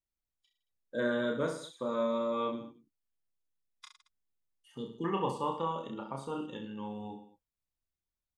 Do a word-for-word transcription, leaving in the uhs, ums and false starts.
آآ بس ف فبكل بساطة اللي حصل إنه